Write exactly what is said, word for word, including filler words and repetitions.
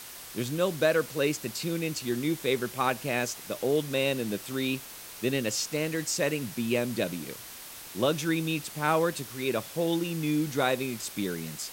There's no better place to tune into your new favorite podcast, The Old Man and the Three, than in a standard-setting B M W. Luxury meets power to create a wholly new driving experience.